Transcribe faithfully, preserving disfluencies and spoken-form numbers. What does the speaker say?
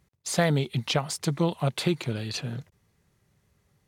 semi-adjustable articulator.